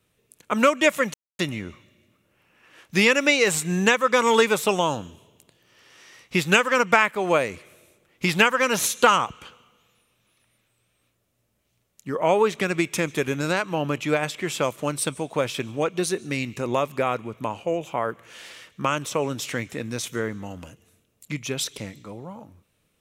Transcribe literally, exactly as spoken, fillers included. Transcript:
I'm no different than you. The enemy is never going to leave us alone. He's never going to back away. He's never going to stop. You're always going to be tempted. And in that moment, you ask yourself one simple question. What does it mean to love God with my whole heart, mind, soul, and strength in this very moment? You just can't go wrong.